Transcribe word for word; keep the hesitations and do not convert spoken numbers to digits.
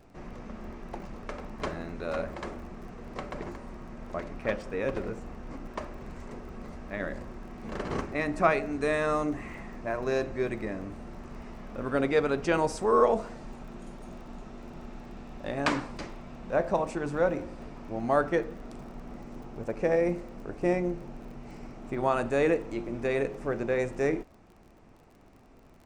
And uh, if I can catch the edge of this. There we go. And tighten down that lid good again. Then we're going to give it a gentle swirl. And that culture is ready. We'll mark it with a K for king. If you want to date it, you can date it for today's date.